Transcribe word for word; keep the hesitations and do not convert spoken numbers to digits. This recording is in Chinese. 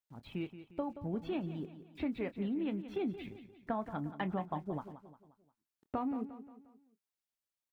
区都不建议，甚至明令禁止高层安装防护网。保姆